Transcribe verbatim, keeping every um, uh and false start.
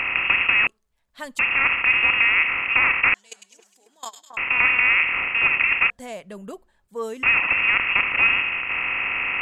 hàng chục lên những phố mỏ thể đông đúc với